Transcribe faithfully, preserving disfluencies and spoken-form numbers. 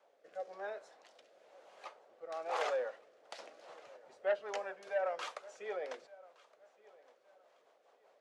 a couple minutes, and put on another layer. You especially want to do that on ceilings.